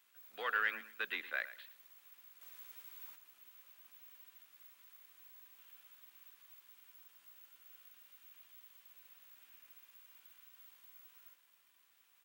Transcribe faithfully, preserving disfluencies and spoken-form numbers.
bordering the defect.